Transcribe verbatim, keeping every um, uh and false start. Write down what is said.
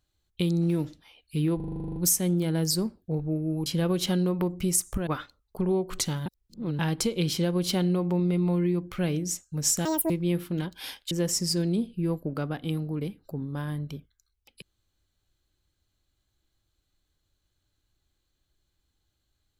ennyo ey'obusannyalazo obu kirabo kya Nobel Peace Prize ku Lwokutaano, ate ekirabo kya Nobel Memorial Prize mu ssayansi y'ebyenfuna kiza sizoni y'okugaba engule ku Mmande.